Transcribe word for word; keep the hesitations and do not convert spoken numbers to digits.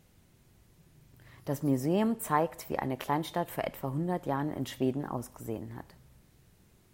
Das Museum zeigt, wie eine Kleinstadt vor etwa hundert Jahren in Schweden ausgesehen hat.